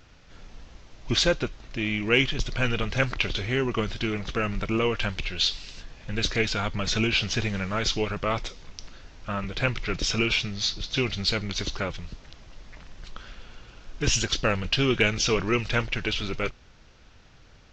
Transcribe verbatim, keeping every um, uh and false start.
We've said that the rate is dependent on temperature, so here we're going to do an experiment at lower temperatures. In this case I have my solution sitting in an ice water bath, and the temperature of the solution is two hundred seventy-six Kelvin. This is experiment two again, so at room temperature this was about